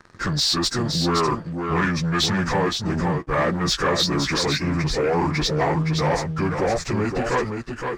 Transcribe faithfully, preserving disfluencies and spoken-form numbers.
consistent, where when he was missing the cuts, they call it bad miscuts, they were just like even par or just not enough good golf to make the cut.